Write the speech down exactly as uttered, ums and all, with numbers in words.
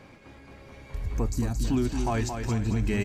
But the absolute highest point in the game